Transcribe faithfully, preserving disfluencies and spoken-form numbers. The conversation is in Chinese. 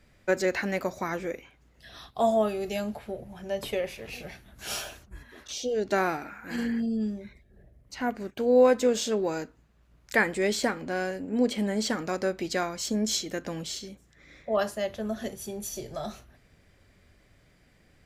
呃，这个他那个花蕊。哦，有点苦，那确实是。是的，哎，嗯，差不多就是我感觉想的，目前能想到的比较新奇的东西。哇塞，真的很新奇呢。